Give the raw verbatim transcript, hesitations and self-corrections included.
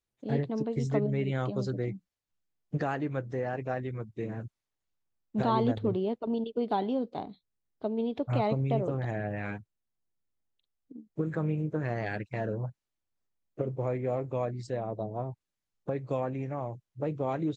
अरे एक तू नंबर की किस दिन कमी मेरी दिखती है आंखों से मुझे तो। देख। गाली मत दे यार, गाली मत दे यार। गाली गाली ना दे। थोड़ी है, कमीनी कोई गाली होता है? कमीनी तो हाँ कैरेक्टर कमीनी तो होता है है। यार। फुल कमीनी तो है यार, खैर वो। पर भाई यार गाली से याद आया। भाई गाली ना। भाई गाली